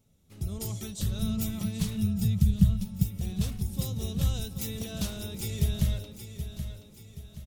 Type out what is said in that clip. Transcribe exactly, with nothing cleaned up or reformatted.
نروح لشارع الذكرى